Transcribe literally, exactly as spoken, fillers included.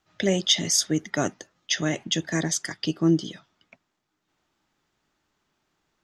Play chess with God, cioè giocare a scacchi con Dio.